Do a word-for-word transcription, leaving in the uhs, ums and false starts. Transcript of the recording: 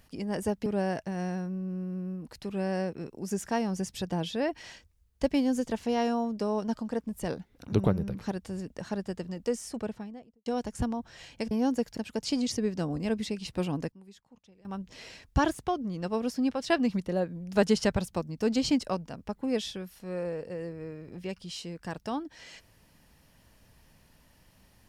za które, które uzyskają ze sprzedaży, te pieniądze trafiają do, na konkretny cel. Dokładnie tak. Charyty, charytatywny. To jest super fajne i to działa tak samo jak pieniądze, które na przykład siedzisz sobie w domu, nie robisz jakiś porządek, mówisz, kurczę, ja mam par spodni, no po prostu niepotrzebnych mi tyle, dwadzieścia par spodni, to dziesięć oddam. Pakujesz w, w jakiś karton,